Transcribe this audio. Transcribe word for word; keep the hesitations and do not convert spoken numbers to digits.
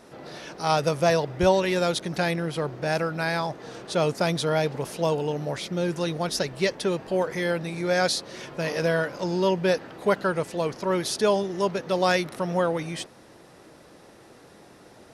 Uh, the availability of those containers are better now, so things are able to flow a little more smoothly. Once they get to a port here in the U S, they, they're a little bit quicker to flow through. Still a little bit delayed from where we used to.